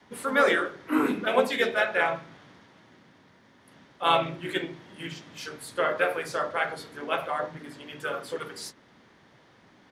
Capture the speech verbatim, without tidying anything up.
familiar. And once you get that down, um, you can you should start definitely start practice with your left arm, because you need to sort of